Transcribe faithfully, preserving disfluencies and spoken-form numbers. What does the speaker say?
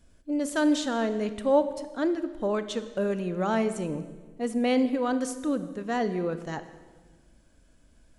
In the sunshine they talked under the porch of early rising, as men who understood the value of that.